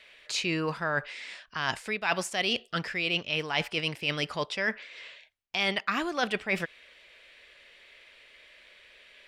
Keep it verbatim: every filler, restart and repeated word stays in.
to her uh, free Bible study on creating a life-giving family culture. And I would love to pray for